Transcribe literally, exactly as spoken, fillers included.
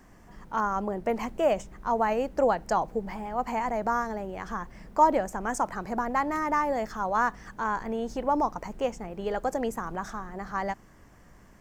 เหมือนเป็นแพ็กเกจเอาไว้ตรวจเจาะภูมิแพ้ว่าแพ้อะไรบ้างอะไรอย่างเงี้ยค่ะก็เดี๋ยวสามารถสอบถามพยาบาลด้านหน้าได้เลยค่ะว่าอันนี้คิดว่าเหมาะกับแพ็กเกจไหนดีแล้วก็จะมีสามราคานะคะ